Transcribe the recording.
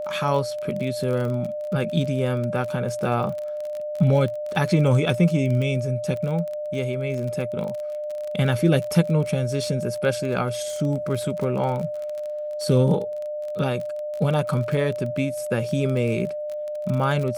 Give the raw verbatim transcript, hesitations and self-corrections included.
house producer and like E D M, that kind of style. More actually no, he I think he mains in techno. Yeah, he mains in techno. And I feel like techno transitions especially are super, super long. So like when I compare it to beats that he made, mine would